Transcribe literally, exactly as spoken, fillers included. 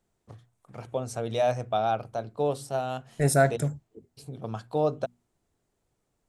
responsabilidades de pagar tal cosa, de Exacto. la mascota.